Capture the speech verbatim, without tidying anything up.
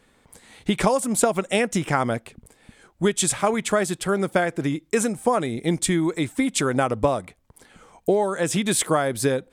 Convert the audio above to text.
He calls himself an anti-comic, which is how he tries to turn the fact that he isn't funny into a feature and not a bug. Or, as he describes it,